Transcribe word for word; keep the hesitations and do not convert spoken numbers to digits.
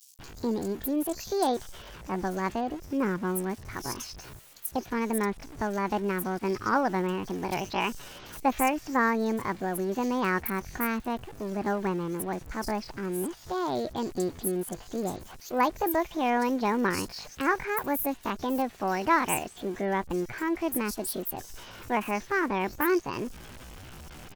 In eighteen sixty-eight, the beloved novel was published. It's one of the most beloved novels in all of American literature. The first volume of Louisa May Alcott's classic, Little Women, was published on this day in eighteen sixty-eight. Like the book's heroine, Jo March, Alcott was the second of four daughters who grew up in Concord, Massachusetts, where her father, Bronson,